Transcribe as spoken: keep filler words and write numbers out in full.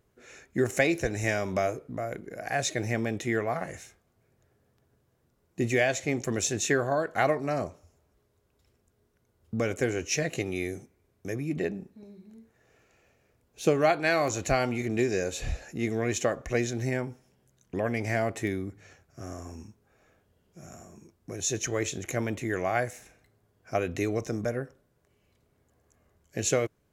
your faith in him by, by asking him into your life? Did you ask him from a sincere heart? I don't know. But if there's a check in you, maybe you didn't. Mm-hmm. So right now is the time you can do this. You can really start pleasing him, learning how to, um, um, when situations come into your life, how to deal with them better. And so